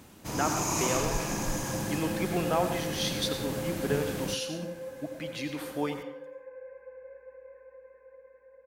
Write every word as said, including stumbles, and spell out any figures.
da tutela e no Tribunal de Justiça do Rio Grande do Sul o pedido foi